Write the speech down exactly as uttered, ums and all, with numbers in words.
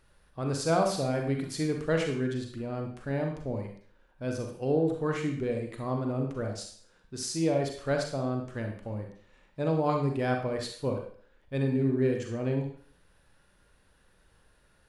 On the south side, we could see the pressure ridges beyond Pram Point, as of old Horseshoe Bay, calm and unpressed. The sea ice pressed on Pram Point and along the gap ice foot, and a new ridge running